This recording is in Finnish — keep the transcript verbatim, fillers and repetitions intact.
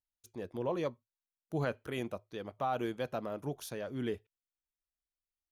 niin, että mulla oli jo puheet printattu ja mä päädyin vetämään rukseja yli